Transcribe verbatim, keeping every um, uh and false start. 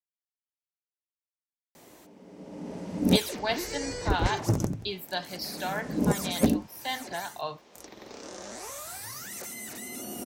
Its western part is the historic financial centre of